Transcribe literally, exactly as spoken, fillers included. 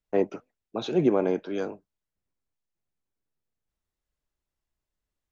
Nah itu, maksudnya gimana itu yang